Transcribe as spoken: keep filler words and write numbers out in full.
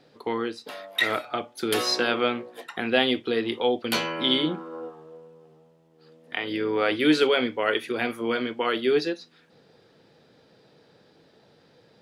chords uh, up to a seven, and then you play the open E, and you uh, use a whammy bar. If you have a whammy bar, use it.